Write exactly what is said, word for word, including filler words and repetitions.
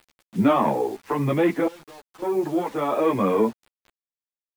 Now, from the makers of Cold Water Omo,